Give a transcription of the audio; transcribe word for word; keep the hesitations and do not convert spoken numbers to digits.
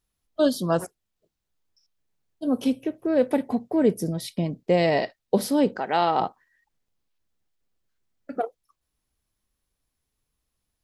どうします？でも結局、やっぱり国公立の試験って遅いから、だから